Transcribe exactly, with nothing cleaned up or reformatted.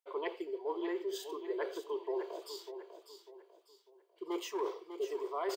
connecting the modulators to the electrical contacts to make sure that the device